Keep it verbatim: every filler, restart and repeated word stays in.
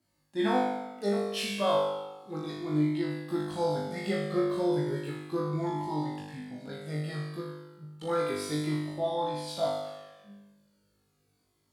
They don't they don't cheap out when they when they give good clothing. They give good clothing. They give good warm clothing to people. They they give good blankets. They give quality stuff.